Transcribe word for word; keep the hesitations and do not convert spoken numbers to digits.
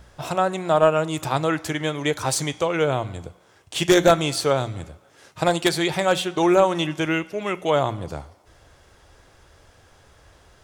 하나님 나라라는 이 단어를 들으면 우리의 가슴이 떨려야 합니다. 기대감이 있어야 합니다. 하나님께서 행하실 놀라운 일들을 꿈을 꿔야 합니다.